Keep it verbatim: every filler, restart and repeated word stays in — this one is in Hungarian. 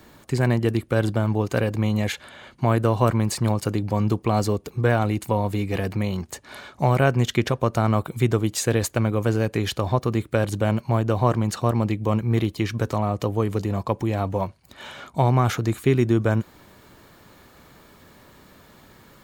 tizenegyedik percben volt eredményes, majd a harmincnyolcadikban duplázott, beállítva a végeredményt. A Radnicski csapatának Vidovics szerezte meg a vezetést a hatodik percben, majd a harmincharmadikban Miric is betalálta Vojvodina kapujába. A második félidőben